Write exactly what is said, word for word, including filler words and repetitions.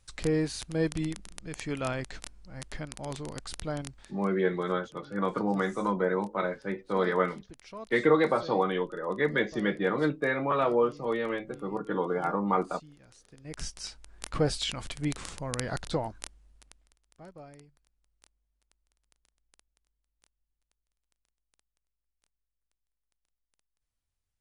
case, maybe if you like, I can also explain. Muy bien, bueno, entonces en otro momento nos veremos para esa historia. Bueno, ¿qué creo que pasó? Bueno, yo creo que me, si metieron el termo a la bolsa, obviamente fue porque lo dejaron mal tapado. The next question of the week for Reaktor. Bye bye.